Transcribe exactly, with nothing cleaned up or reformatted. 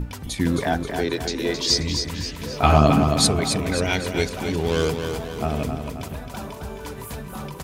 to activated T H C, um, so we can interact with your um,